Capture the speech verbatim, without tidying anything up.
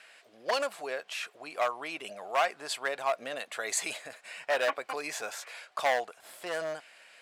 one of which we are reading right this red hot minute, Tracy, at Epiclesis, called Thin.